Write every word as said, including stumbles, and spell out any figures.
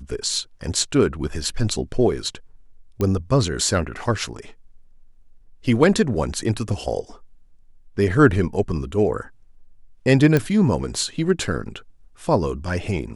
this and stood with his pencil poised when the buzzer sounded harshly. He went at once into the hall. They heard him open the door, and in a few moments he returned, followed by Haynes.